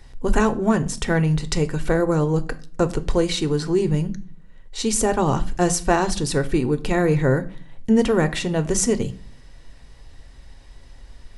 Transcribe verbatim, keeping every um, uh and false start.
Without once turning to take a farewell look of the place she was leaving, she set off, as fast as her feet would carry her, in the direction of the city.